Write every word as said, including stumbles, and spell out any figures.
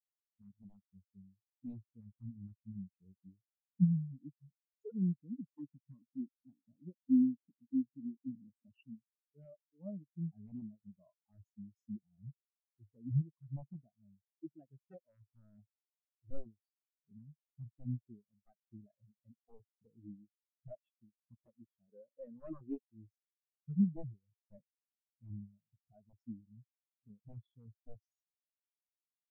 Chào bạn, chào bạn. Ngày xưa con mình là con mình chơi thì ừm, it's really good. I suppose you like that. What do you typically do in a session? Well, one of the things I really like about R C C R is that you have a cognitive guideline. It's like a set of uh, goals, you know, something to abide to, like an, an oath that we pledge to protect each other. And one of it is having both the respect and uh, the privacy, you know. So also first